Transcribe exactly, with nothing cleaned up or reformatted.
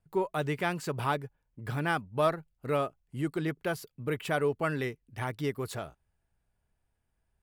को अधिकांश भाग घना बर र युकलिप्टस वृक्षारोपणले ढाकिएको छ।